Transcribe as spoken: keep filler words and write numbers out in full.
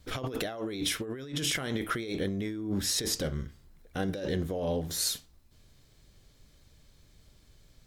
public outreach, we're really just trying to create a new system, and that involves